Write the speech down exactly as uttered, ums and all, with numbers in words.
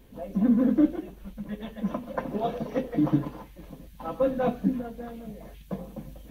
आपण दाखवून जाता